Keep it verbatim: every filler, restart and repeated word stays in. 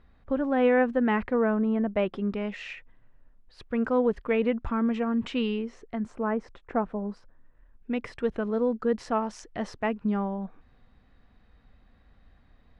Put a layer of the macaroni in a baking dish. Sprinkle with grated Parmesan cheese and sliced truffles, mixed with a little good sauce Espagnole.